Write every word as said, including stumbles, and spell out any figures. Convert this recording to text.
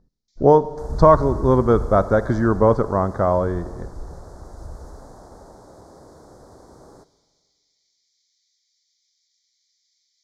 Well, talk a little bit about that, because you were both at Roncalli.